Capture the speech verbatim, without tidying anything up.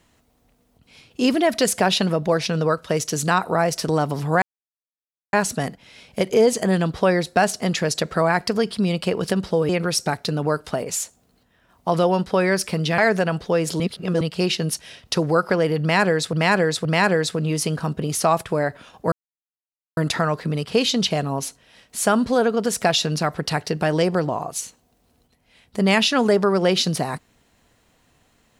Even if discussion of abortion in the workplace does not rise to the level of harassment, it is in an employer's best interest to proactively communicate with employees and respect in the workplace. Although employers can require that employees leave communications to work-related matters when matters when matters when using company software or internal communication channels, some political discussions are protected by labor laws. The National Labor Relations Act